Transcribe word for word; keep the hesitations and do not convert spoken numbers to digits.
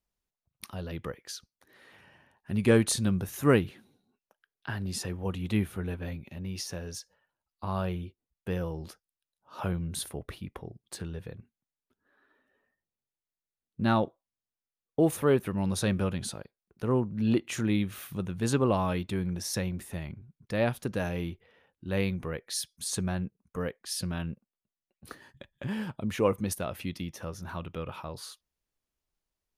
I lay bricks. And you go to number three and you say, what do you do for a living? And he says, I build homes for people to live in. Now, all three of them are on the same building site. They're all literally, for the visible eye, doing the same thing. Day after day, laying bricks, cement, bricks, cement. I'm sure I've missed out a few details on how to build a house.